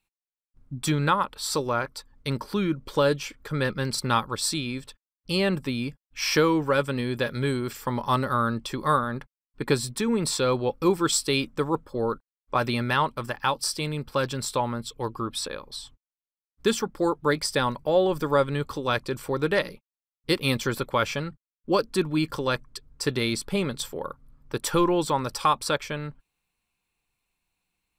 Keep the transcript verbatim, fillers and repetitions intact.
Do Not select Include Pledge Commitments Not Received and the Show Revenue That Moved from Unearned to Earned, because doing so will overstate the report by the amount of the outstanding pledge installments or group sales. This report breaks down all of the revenue collected for the day. It answers the question, what did we collect today's payments for? The totals on the top section